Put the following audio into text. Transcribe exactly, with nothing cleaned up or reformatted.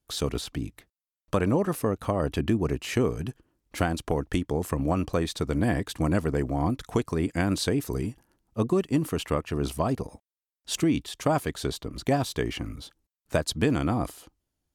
so to speak. But in order for a car to do what it should, transport people from one place to the next whenever they want, quickly and safely, a good infrastructure is vital. Streets, traffic systems, gas stations. That's been enough.